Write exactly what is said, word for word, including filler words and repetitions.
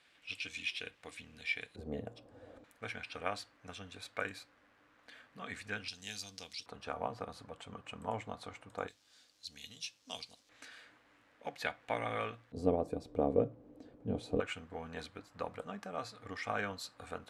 rzeczywiście powinny się zmieniać. Weźmy jeszcze raz narzędzie Space. No i widać, że nie za dobrze to działa. Zaraz zobaczymy, czy można coś tutaj zmienić. Można. Opcja Parallel załatwia sprawę, ponieważ Selection było niezbyt dobre. No i teraz ruszając Event